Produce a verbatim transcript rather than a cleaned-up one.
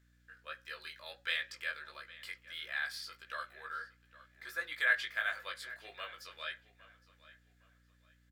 like the elite all band together to like kick the asses of the Dark Order. Because then you can actually kind of have like some cool moments of like,